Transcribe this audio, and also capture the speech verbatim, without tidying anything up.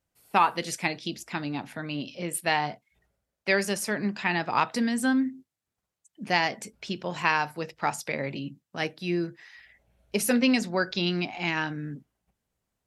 thought that just kind of keeps coming up for me is that there's a certain kind of optimism that people have with prosperity. Like you, if something is working, um,